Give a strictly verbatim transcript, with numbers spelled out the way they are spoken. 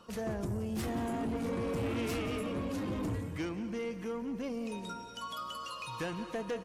ಗೊಂಬೆ ಗೊಂಬೆ ದಂತದ